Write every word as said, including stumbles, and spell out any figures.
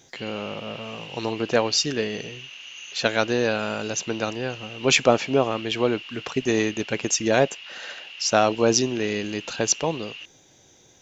Donc, euh, en Angleterre aussi, les... j'ai regardé euh, la semaine dernière. euh, Moi, je suis pas un fumeur, hein, mais je vois le, le prix des, des paquets de cigarettes. Ça avoisine les, les treize pounds.